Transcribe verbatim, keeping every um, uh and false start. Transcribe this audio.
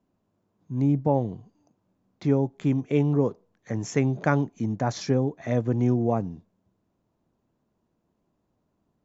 Nibong, Teo Kim Eng Road and Sengkang Industrial Avenue One